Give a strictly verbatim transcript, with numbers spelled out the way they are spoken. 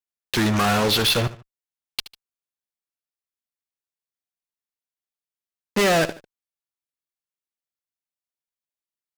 three miles or so. Yeah.